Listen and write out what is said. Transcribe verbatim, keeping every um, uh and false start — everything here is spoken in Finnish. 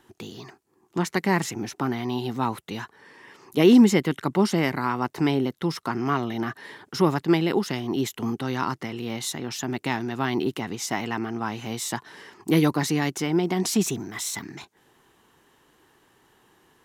Tiin. Vasta kärsimys panee niihin vauhtia. Ja ihmiset, jotka poseeraavat meille tuskan mallina, suovat meille usein istuntoja ateljeessa, jossa me käymme vain ikävissä elämänvaiheissa ja joka sijaitsee meidän sisimmässämme.